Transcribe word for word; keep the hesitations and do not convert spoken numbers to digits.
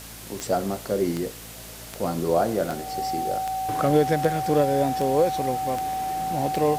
usar mascarilla cuando haya la necesidad. Los cambios de temperatura te dan todo eso. Nosotros